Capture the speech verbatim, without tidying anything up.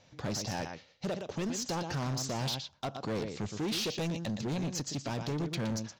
price tag. Hit up quince dot com slash upgrade for free shipping and three hundred sixty-five day returns